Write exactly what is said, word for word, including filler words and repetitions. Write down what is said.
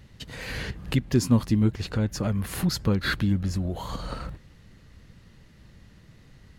gibt es noch die Möglichkeit zu einem Fußballspielbesuch.